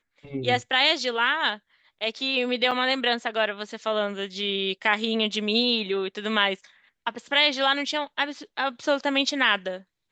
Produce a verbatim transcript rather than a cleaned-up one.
E as Sim. praias de lá é que me deu uma lembrança agora, você falando de carrinho de milho e tudo mais. As praias de lá não tinham abs- absolutamente nada.